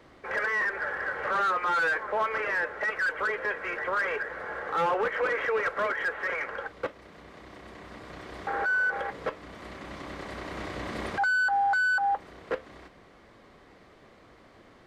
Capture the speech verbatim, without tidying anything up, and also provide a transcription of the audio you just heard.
Command from uh, Columbia Tanker three fifty-three. Uh, which way should we approach the scene?